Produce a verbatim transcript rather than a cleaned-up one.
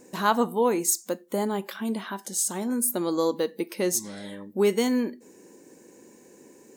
have a voice, but then I kind of have to silence them a little bit because right. within